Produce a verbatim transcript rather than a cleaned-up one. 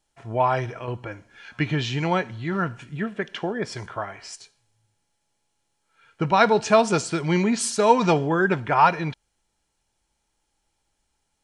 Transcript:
wide open. Because you know what? You're, you're victorious in Christ. The Bible tells us that when we sow the word of God into